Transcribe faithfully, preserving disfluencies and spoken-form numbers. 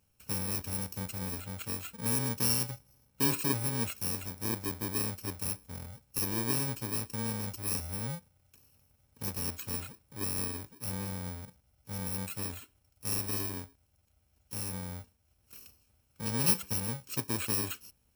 American continuation says, "Oh Dad, these two homeless guys are good, but we're willing to back them. Are we willing to welcome them into our home?" The dad says, "Well, I mean," the man says, "Uh, well, um..." And the next panel, Chipper says,